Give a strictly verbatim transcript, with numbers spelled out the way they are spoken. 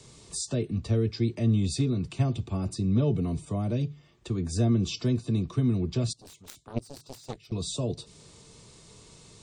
State and Territory and New Zealand counterparts in Melbourne on Friday to examine strengthening criminal justice responses to sexual assault.